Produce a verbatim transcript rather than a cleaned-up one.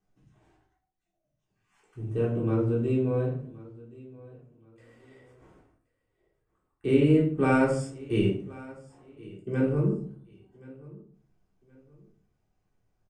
এতিয়া তোমাক যদি মই a plus a কিমান হ'ল